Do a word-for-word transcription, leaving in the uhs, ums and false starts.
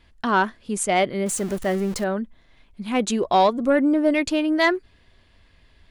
"Ah," he said, in a sympathizing tone, "and had you all the burden of entertaining them?"